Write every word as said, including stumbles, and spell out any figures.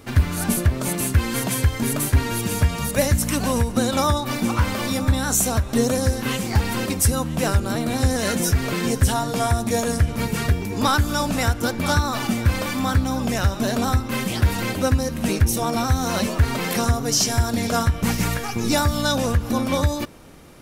ቤት ግቡ ብሎ የሚያሳድር ኢትዮጵያን አይነት የታላገር ማነው የሚያጠጣ ማነው የሚያበላ በምድሪቷ ላይ ካበሻ ሌላ ያለው ሁሉ